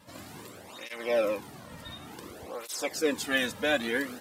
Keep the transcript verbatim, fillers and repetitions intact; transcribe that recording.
And we got a, a six inch raised bed here.